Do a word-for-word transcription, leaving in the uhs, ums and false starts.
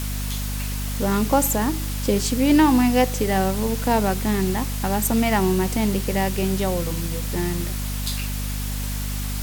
Lwankosa kye kibiina omwegattira abavubuka Abaganda abasomera mu matendekero ag'enjawulo mu Uganda.